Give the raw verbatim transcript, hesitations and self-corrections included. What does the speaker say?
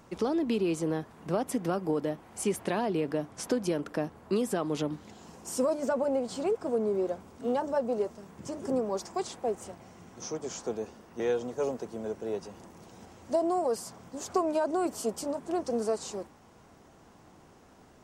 Светлана Березина, двадцать два года, сестра Олега, студентка, не замужем. Сегодня забойная вечеринка в универе. У меня два билета. Тинка не может. Хочешь пойти? Шутишь, что ли? Я же не хожу на такие мероприятия. Да ну вас. Ну что, мне одной идти? Ну плюнь ты на зачет.